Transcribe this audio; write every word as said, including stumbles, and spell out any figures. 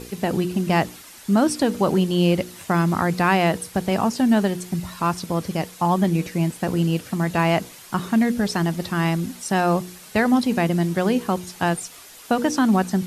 that we can get most of what we need from our diets, but they also know that it's impossible to get all the nutrients that we need from our diet one hundred percent of the time. So their multivitamin really helps us focus on what's important